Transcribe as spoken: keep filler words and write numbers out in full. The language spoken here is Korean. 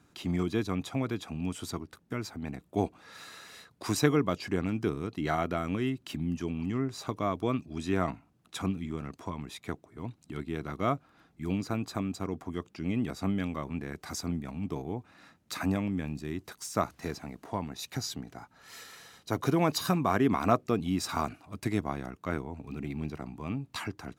김효재 전 청와대 정무수석을 특별 사면했고 구색을 맞추려는 듯 야당의 김종률, 서가번, 우재항 전 의원을 포함을 시켰고요. 여기에다가 용산 참사로 복역 중인 여섯 명 가운데 다섯 명도 잔영 면제의 특사 대상에 포함을 시켰습니다. 자, 그동안 참 말이 많았던 이 사안 어떻게 봐야 할까요? 오늘 이 문제를 한번 탈탈